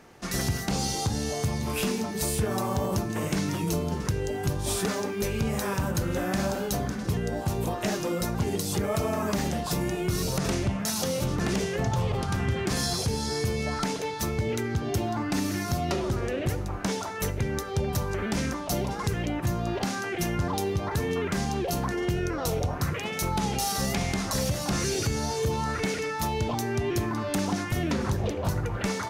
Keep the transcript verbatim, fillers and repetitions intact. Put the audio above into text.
Keep me strong and you show me how to love. Forever is your energy.